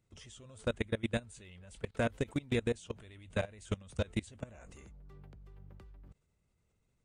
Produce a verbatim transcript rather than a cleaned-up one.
Ci sono state gravidanze inaspettate, quindi adesso per evitare sono stati separati.